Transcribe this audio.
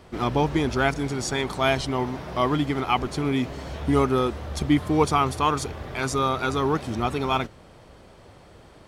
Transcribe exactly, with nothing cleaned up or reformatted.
Uh, both being drafted into the same class, you know, uh, really given an opportunity, you know, to to be full-time starters as a as a rookie. You know, I think a lot of